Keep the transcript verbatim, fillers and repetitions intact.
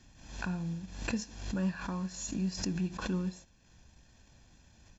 um because my house used to be closed